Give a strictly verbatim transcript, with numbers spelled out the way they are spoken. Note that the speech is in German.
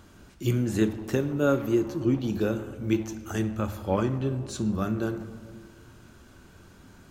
Im September wird Rüdiger mit ein paar Freunden zum Wandern